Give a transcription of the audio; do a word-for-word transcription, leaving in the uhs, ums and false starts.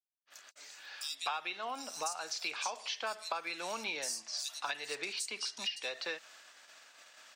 Babylon war als die Hauptstadt Babyloniens eine der wichtigsten Städte